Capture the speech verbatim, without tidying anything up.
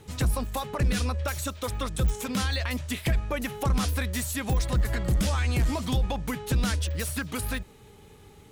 Часом фа примерно так, все то, что ждет в финале. Антихайп, а не формат, среди всего шла как в бане. Могло бы быть иначе, если бы среди